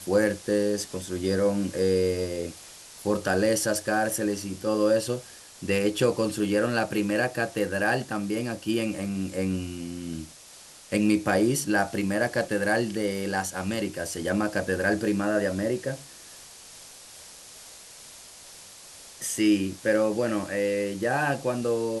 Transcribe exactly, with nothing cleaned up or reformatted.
fuertes, construyeron eh, fortalezas, cárceles y todo eso. De hecho, construyeron la primera catedral también aquí en, en, en, en mi país, la primera catedral de las Américas, se llama Catedral Primada de América. Sí, pero bueno, eh, ya cuando